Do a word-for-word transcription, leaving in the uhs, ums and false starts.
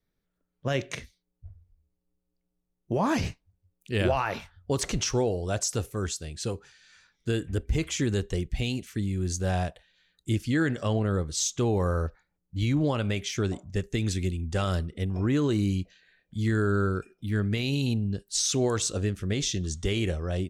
Like, why? Yeah. Why? Well, it's control. That's the first thing. So the the picture that they paint for you is that if you're an owner of a store, you want to make sure that, that things are getting done. And really your your main source of information is data, right?